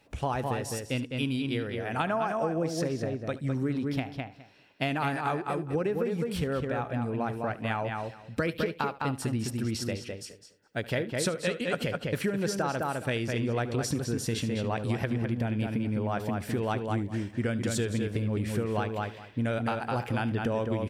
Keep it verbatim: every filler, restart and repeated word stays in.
apply this in any area. And I know I always say that, but you really can. And I, I, I, whatever you care about in your life right now, break it up into these three stages. Okay? okay, so, so uh, okay, okay, if you're in the startup phase and you're like listening to the session and you're like, you haven't really done anything in your life and you feel like you, you don't deserve anything, or you feel like, you know, uh, like an underdog, or you